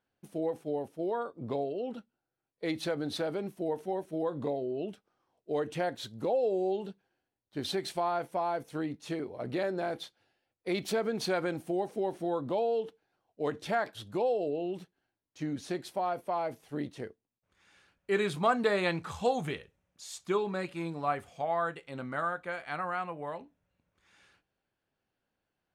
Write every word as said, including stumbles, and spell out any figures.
four four four GOLD, eight seven seven, four four four, GOLD, or text GOLD to six five five three two. Again, that's eight seven seven, four four four, GOLD, or text GOLD to six five five three two. It is Monday, and COVID still making life hard in America and around the world.